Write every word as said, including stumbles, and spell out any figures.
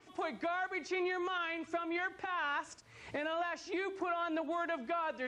put garbage in your mind from your past, and unless you put on the Word of God, there's